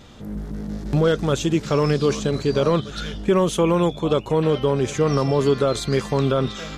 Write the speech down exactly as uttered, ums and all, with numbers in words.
мо як масҷиди калоне доштем ки дар он пиронсолону кӯдакону донишҷӯён намозу дарс мехонданд.